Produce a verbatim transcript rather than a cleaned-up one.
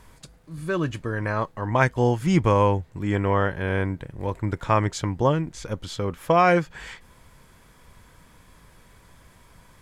Village Burnout are Michael, Vibo, Leonore, and welcome to Comics and Blunts, episode five.